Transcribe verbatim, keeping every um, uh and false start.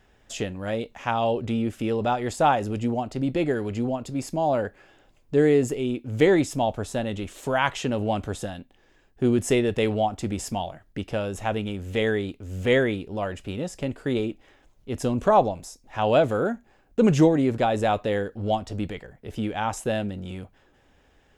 Right? How do you feel about your size? Would you want to be bigger? Would you want to be smaller? There is a very small percentage, a fraction of one percent, who would say that they want to be smaller, because having a very, very large penis can create its own problems. However, the majority of guys out there want to be bigger. If you ask them and you